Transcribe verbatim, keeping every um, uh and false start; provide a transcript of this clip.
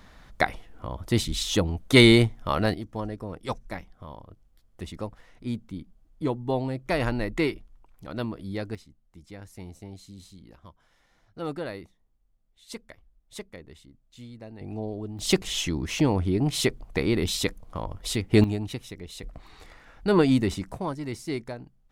钙哦，这是上低哦。咱一般咧讲药钙哦，就是讲伊伫药网的钙含内底哦，那么伊啊个是伫遮生生死死啦吼。那么过来色钙，色钙就是指咱的五蕴色受想行识第一个色哦，色形形色色的色。那么伊就是看这个世间